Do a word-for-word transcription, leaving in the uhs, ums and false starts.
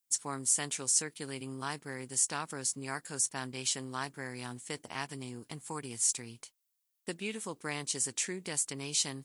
transformed central circulating library, the Stavros Niarchos Foundation Library on fifth Avenue and fortieth Street. The beautiful branch is a true destination,